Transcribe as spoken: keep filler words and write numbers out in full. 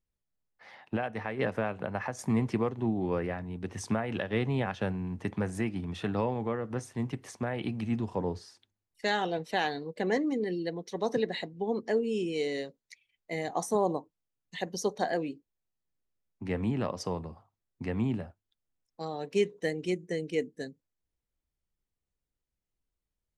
لا دي حقيقة فعلا، أنا حاسس إن أنتي برضو يعني بتسمعي الأغاني عشان تتمزجي، مش اللي هو مجرد بس إن أنتي بتسمعي إيه الجديد وخلاص. فعلا فعلا، وكمان من المطربات اللي بحبهم قوي آه، آه، أصالة. بحب صوتها قوي. جميلة أصالة، جميلة. اه، جدا جدا جدا.